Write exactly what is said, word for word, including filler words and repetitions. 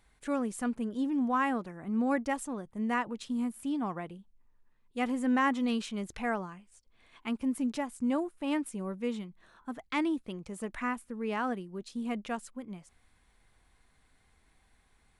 surely something even wilder and more desolate than that which he has seen already. Yet his imagination is paralyzed, and can suggest no fancy or vision of anything to surpass the reality which he had just witnessed.